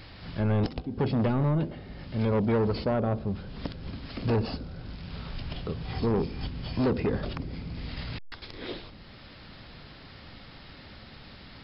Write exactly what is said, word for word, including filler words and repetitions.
and then keep pushing down on it, and it'll be able to slide off of this little lip here.